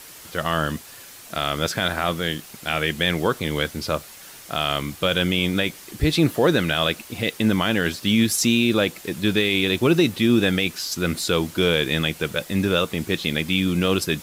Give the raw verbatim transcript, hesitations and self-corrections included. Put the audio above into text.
their arm. Um, that's kind of how they how they've been working with and stuff. Um, but I mean, like pitching for them now, like hit in the minors, do you see like, do they like, what do they do that makes them so good in like the in developing pitching? Like, do you notice a